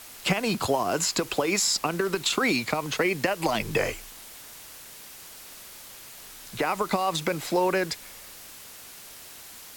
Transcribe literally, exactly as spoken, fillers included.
Kenny Claus to place under the tree come trade deadline day. Gavrikov's been floated.